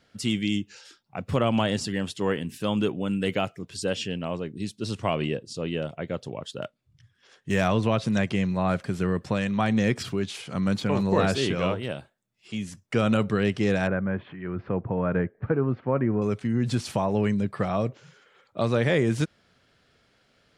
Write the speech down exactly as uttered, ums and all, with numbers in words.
T V. I put on my Instagram story and filmed it when they got the possession. I was like, He's, this is probably it. So, yeah, I got to watch that. Yeah, I was watching that game live because they were playing my Knicks, which I mentioned oh, on the course, last there show. You go. Yeah. He's going to break it at M S G. It was so poetic. But it was funny. Well, if you were just following the crowd, I was like, hey, is this